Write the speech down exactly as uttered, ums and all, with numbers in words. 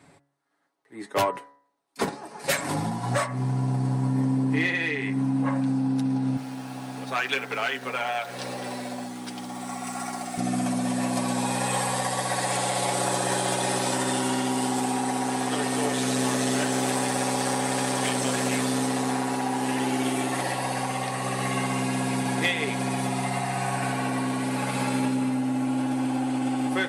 Please God. Yay! Was a little bit high, but uh